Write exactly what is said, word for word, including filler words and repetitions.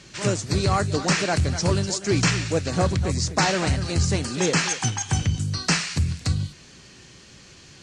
Cause we are the ones that are controlling the street with the help of Crazy Spider and Insane Lips.